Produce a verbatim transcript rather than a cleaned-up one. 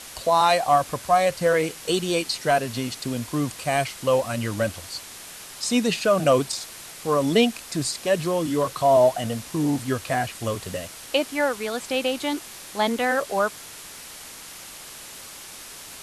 Apply our proprietary eighty-eight strategies to improve cash flow on your rentals. See the show notes for a link to schedule your call and improve your cash flow today. If you're a real estate agent, lender, or